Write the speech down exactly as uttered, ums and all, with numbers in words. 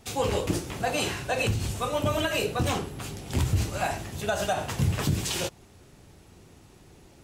Puntuk. Lagi, lagi. Bangun, bangun lagi, bangun. Sudah, sudah. Sudah.